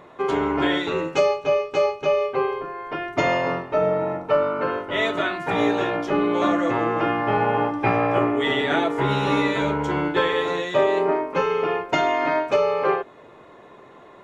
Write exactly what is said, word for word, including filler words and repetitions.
me. If I'm feeling tomorrow the way I feel today.